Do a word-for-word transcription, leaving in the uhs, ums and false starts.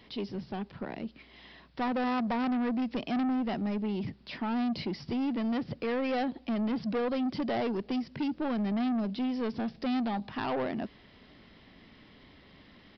Jesus, I pray. Father, I bind and rebuke the enemy that may be trying to seed in this area, in this building today with these people. In the name of Jesus, I stand on power and